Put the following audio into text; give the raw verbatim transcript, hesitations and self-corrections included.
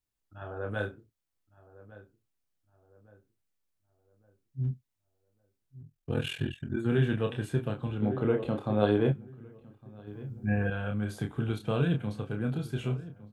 Ouais, je suis, je suis désolé, je vais devoir te laisser. Par contre, j'ai mon coloc qui est en train d'arriver. Mais, euh, mais c'était cool de se parler et puis on se rappelle bientôt, c'était chaud.